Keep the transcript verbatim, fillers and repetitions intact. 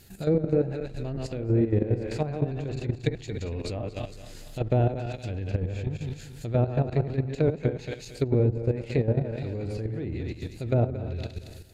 Over the months, over the years, quite an interesting picture builds up about meditation, about how people interpret the words they hear, the words they read, about meditation.